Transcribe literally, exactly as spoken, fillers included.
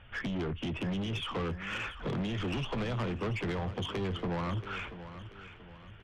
puis euh, qui était ministre, euh, ministre d'Outre-mer à l'époque, j'avais rencontré à ce moment-là.